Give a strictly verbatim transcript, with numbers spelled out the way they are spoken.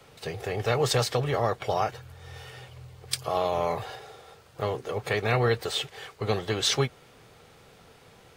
Same thing. That was S W R plot. Uh, oh, okay, now we're at this. We're going to do a sweep.